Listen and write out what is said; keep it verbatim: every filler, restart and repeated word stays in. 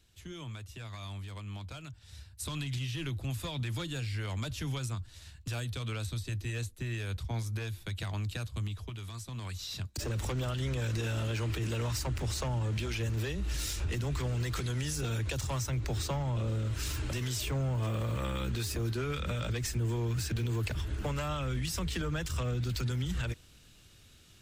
en matière environnementale, sans négliger le confort des voyageurs. Mathieu Voisin, directeur de la société S T Transdev quarante-quatre, au micro de Vincent Nory. C'est la première ligne de la région Pays de la Loire cent pour cent bio G N V, et donc on économise quatre-vingt-cinq pour cent d'émissions de C O deux avec ces nouveaux, ces deux nouveaux cars. On a huit cents kilomètres d'autonomie avec